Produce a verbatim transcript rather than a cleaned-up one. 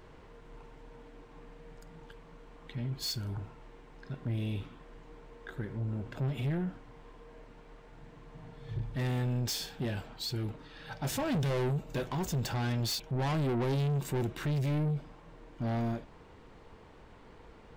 Okay, so let me create one more point here. And yeah, so I find though that oftentimes while you're waiting for the preview, uh,